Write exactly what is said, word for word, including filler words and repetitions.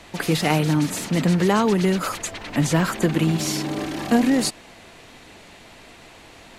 Eiland met een blauwe lucht, een zachte bries, een rust.